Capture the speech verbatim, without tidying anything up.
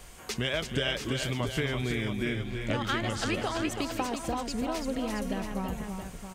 Man, F that, listen to my family, and then everything. No, honest, we can only speak for ourselves. We don't really have that problem.